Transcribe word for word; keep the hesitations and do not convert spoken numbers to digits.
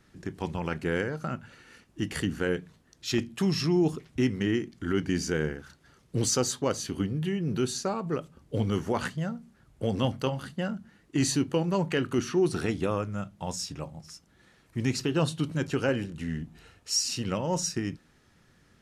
pendant la guerre, écrivait « J'ai toujours aimé le désert. On s'assoit sur une dune de sable, on ne voit rien, on n'entend rien, et cependant quelque chose rayonne en silence. » Une expérience toute naturelle du silence et